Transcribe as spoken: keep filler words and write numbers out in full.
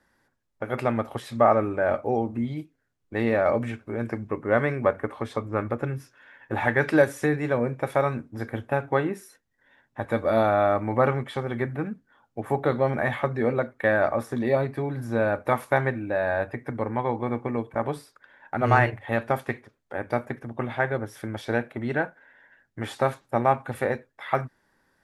لغايه لما تخش بقى على ال أو أو بي اللي هي Object Oriented Programming. بعد كده تخش على Design Patterns. الحاجات الأساسية دي لو أنت فعلا ذاكرتها كويس هتبقى مبرمج شاطر جدا. وفكك بقى من اي حد يقول لك اصل الاي اي تولز بتعرف تعمل آه، تكتب برمجه والجو ده كله وبتاع. بص، انا معاك، امم. هي بتعرف تكتب، هي بتعرف تكتب كل حاجه، بس في المشاريع الكبيره مش هتعرف تطلعها بكفاءه حد